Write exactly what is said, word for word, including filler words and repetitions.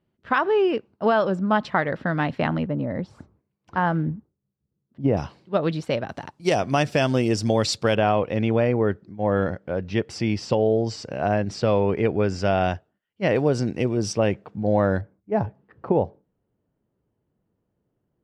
Probably, well, it was much harder for my family than yours. Um, yeah. What would you say about that? Yeah, my family is more spread out anyway. We're more uh, gypsy souls. Uh, and so it was, uh, yeah, it wasn't, it was like more, yeah, cool.